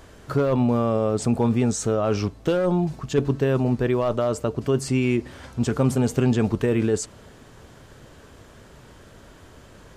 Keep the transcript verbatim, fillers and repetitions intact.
Că mă, sunt convins să ajutăm cu ce putem în perioada asta, cu toții încercăm să ne strângem puterile.